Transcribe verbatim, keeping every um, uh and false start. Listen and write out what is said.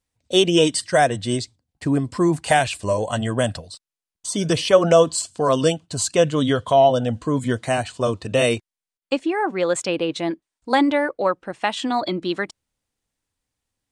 eighty-eight strategies to improve cash flow on your rentals. See the show notes for a link to schedule your call and improve your cash flow today. If you're a real estate agent, lender, or professional in Beaverton,